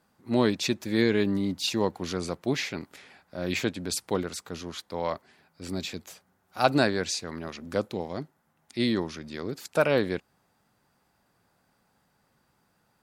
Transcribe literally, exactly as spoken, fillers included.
Мой четверничок уже запущен. Еще тебе спойлер скажу, что, значит, одна версия у меня уже готова, и ее уже делают. Вторая версия